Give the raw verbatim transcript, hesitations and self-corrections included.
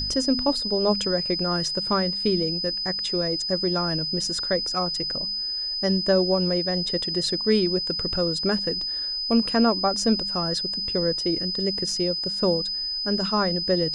'Tis impossible not to recognise the fine feeling that actuates every line of Missus Craik's article, and though one may venture to disagree with the proposed method, one cannot but sympathise with the purity and delicacy of the thought, and the high nobility